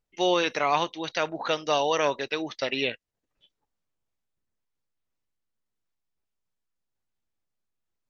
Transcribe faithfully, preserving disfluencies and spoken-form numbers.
tipo de trabajo tú estás buscando ahora o qué te gustaría?